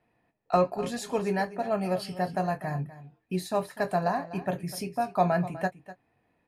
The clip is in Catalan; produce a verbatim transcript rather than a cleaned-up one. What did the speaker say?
El curs és coordinat per la Universitat d'Alacant i Softcatalà hi participa com a entitat.